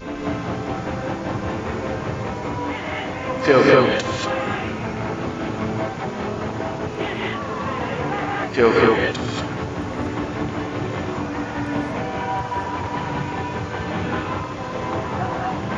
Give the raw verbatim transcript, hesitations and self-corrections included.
Feel good. Feel good.